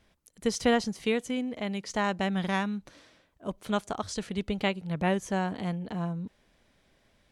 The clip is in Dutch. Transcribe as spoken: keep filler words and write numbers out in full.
Het is twintig veertien en ik sta bij mijn raam. Op, vanaf de achtste verdieping kijk ik naar buiten en um,